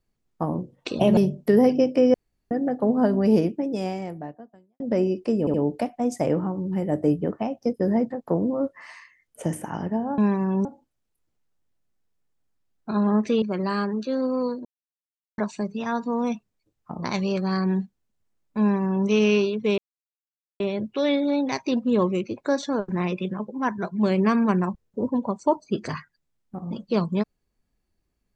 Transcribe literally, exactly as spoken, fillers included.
Ồ, em Ok. thì tôi thấy cái cái đó nó cũng hơi nguy hiểm đó nha. Bà có cân nhắc đi cái vụ, vụ cắt lấy sẹo không, hay là tìm chỗ khác, chứ tôi thấy nó cũng sợ sợ đó. Ừ, ờ, thì phải làm chứ, đọc phải theo thôi. Ồ, Tại vì là ừ, về về tôi đã tìm hiểu về cái cơ sở này thì nó cũng hoạt động mười năm mà nó cũng không có phốt gì cả. ồ, Đấy, kiểu như